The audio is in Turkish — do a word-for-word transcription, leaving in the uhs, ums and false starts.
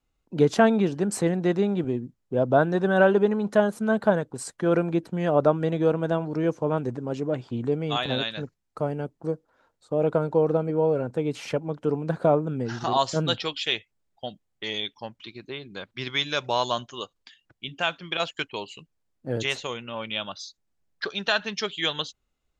Geçen girdim senin dediğin gibi. Ya ben dedim herhalde benim internetimden kaynaklı. Sıkıyorum gitmiyor. Adam beni görmeden vuruyor falan dedim. Acaba hile mi Aynen internet aynen. mi kaynaklı? Sonra kanka oradan bir Valorant'a geçiş yapmak durumunda kaldım mecburiyetten Aslında de. çok şey kom e, komplike değil de birbiriyle bağlantılı. İnternetin biraz kötü olsun. Evet. C S oyununu oynayamaz. Çok, internetin çok iyi olması